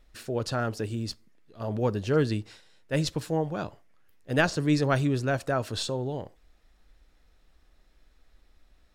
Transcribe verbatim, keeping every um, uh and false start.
four times that he's um, wore the jersey, that he's performed well. And that's the reason why he was left out for so long.